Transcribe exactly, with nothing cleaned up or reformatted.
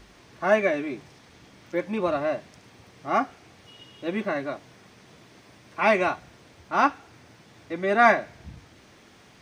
खाएगा ये भी? पेट नहीं भरा है? हाँ, ये भी खाएगा? खाएगा? हाँ, ये मेरा है।